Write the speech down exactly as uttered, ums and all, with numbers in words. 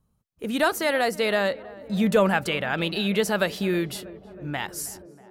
If you don't standardize data, you don't have data. I mean, you just have a huge mess.